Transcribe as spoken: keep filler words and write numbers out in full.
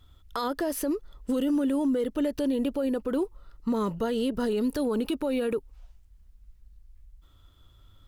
ఆకాశం ఉరుములు, మెరుపులతో నిండిపోయినప్పుడు మా అబ్బాయి భయంతో వణికిపోయాడు.